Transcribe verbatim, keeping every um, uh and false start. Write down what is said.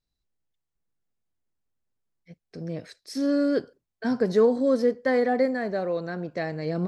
えっとね、普通、なんか情報絶対得られないだろうなみたいな山